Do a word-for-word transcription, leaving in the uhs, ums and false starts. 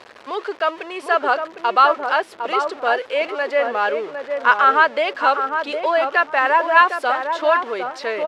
मुख्य कंपनी सभक about us पृष्ठ पर एक नजरि मारू आ अहाँ देखब कि ओ एकटा पैराग्राफ सँ छोट होइत छै।